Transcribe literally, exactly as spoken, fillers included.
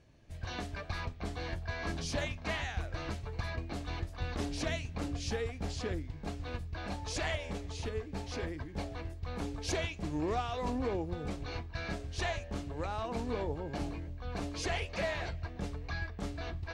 Shake that. Shake, shake, shake. Shake, shake, shake. Shake, rock and roll. Shake, rock and roll. Shake it.